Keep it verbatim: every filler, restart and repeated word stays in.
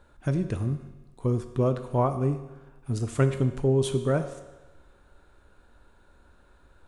"Have you done?" quoth Blood quietly, as the Frenchman paused for breath.